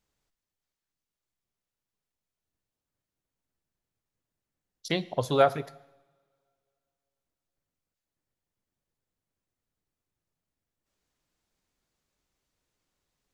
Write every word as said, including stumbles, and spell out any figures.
Sí, o Sudáfrica.